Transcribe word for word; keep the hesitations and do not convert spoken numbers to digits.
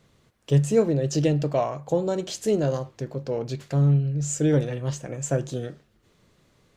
月曜日の一限とかこんなにきついんだなっていうことを実感するようになりましたね、最近。